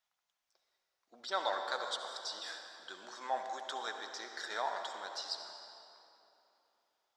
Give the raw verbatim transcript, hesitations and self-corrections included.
ou bien dans le cadre sportif, de mouvements brutaux répétés créant un traumatisme.